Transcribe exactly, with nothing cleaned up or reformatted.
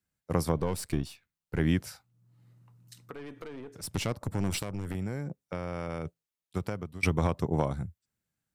Розвадовський, привіт. Привіт-привіт. З початку повномасштабної війни е, до тебе дуже багато уваги.